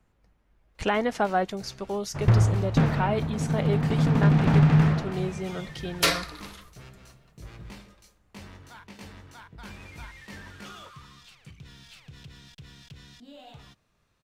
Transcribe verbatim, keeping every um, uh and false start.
Kleine Verwaltungsbüros gibt es in der Türkei, Israel, Griechenland, Ägypten, Tunesien und Kenia.